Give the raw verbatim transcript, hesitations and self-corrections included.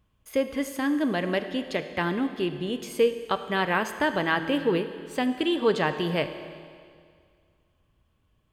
सिद्ध संगमरमर की चट्टानों के बीच से अपना रास्ता बनाते हुए संकरी हो जाती है।